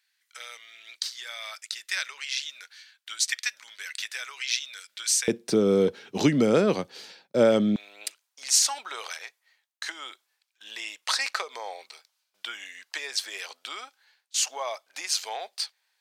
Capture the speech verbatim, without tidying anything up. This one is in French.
euh, qui, a, qui était à l'origine de... C'était peut-être Bloomberg qui était à l'origine de cette euh, rumeur. Euh, il semblerait que les précommandes du P S V R deux soient décevantes